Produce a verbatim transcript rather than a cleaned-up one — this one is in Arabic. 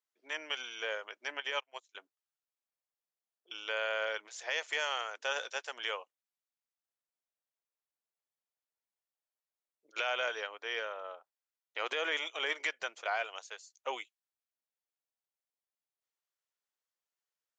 اتنين مل... اتنين مليار مسلم. ال- المسيحية فيها تلاتة مليار. لا لا، اليهودية اليهودية قليلين قليلين جدا في العالم اساسا قوي.